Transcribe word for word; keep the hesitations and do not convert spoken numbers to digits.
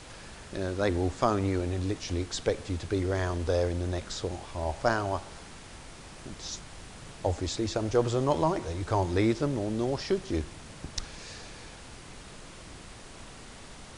Uh, they will phone you and literally expect you to be round there in the next sort of half hour. It's obviously, some jobs are not like that. You can't leave them, or nor should you.